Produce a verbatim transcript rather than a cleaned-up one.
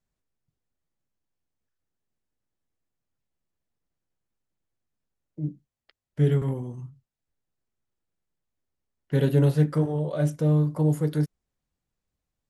Pero, pero yo no sé cómo ha estado, cómo fue tu